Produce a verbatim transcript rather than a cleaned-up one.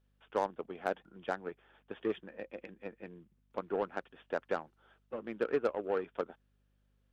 storms that we had in January, the station in, in, in Bundoran had to step down. So, I mean, there is a worry for the